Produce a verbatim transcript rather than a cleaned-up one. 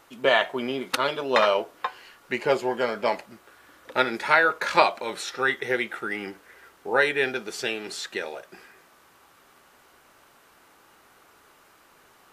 back, we need it kind of low because we're going to dump an entire cup of straight heavy cream right into the same skillet.